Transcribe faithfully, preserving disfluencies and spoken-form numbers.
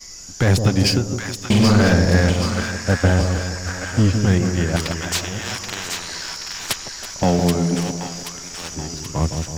Bastardiseret af, af hvad isme egentlig er. Og, øh, og